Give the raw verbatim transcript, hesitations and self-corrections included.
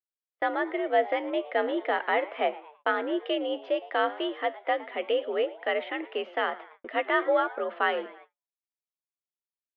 समग्र वजन में कमी का अर्थ है पानी के नीचे काफी हद तक घटे हुए कर्षण के साथ घटा हुआ प्रोफाइल।